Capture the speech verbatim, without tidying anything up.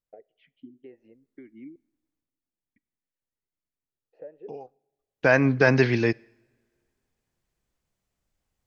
Belki çıkayım, gezeyim, göreyim. Sence? O. Ben ben de villayı